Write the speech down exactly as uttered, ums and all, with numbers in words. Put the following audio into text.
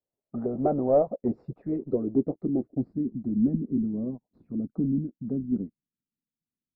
Le manoir est situé dans le département français de Maine-et-Loire, sur la commune d'Aziré.